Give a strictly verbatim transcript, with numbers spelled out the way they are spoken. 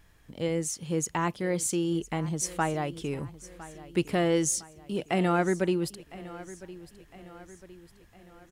is his accuracy and his fight I Q, because I know everybody was. I know everybody was. I know everybody was.